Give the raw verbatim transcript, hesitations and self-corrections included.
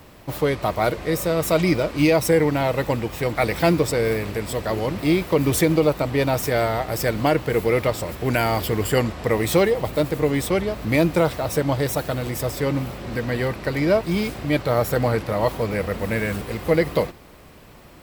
Fue tapar esa salida y hacer una reconducción alejándose del, del socavón y conduciéndolas también hacia, hacia el mar, pero por otra zona. Una solución provisoria, bastante provisoria, mientras hacemos esa canalización de mayor calidad y mientras hacemos el trabajo de reponer el, el colector.